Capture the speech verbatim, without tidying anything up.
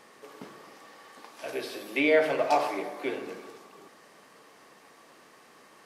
Dat is de leer van de afweerkunde.